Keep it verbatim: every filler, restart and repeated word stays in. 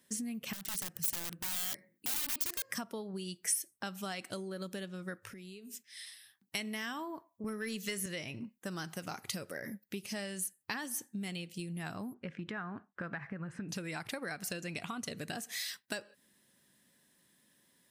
It was an Encounters episode where, you know, we took a couple weeks of like a little bit of a reprieve. And now we're revisiting the month of October because, as many of you know, if you don't, go back and listen to the October episodes and get haunted with us. But